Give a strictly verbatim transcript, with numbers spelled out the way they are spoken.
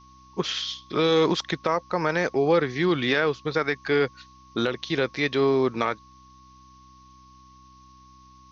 उस अ, उस किताब का मैंने ओवरव्यू लिया है। उसमें शायद एक लड़की रहती है जो नाच